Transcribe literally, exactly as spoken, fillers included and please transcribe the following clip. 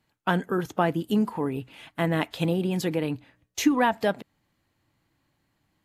unearthed by the inquiry, and that Canadians are getting too wrapped up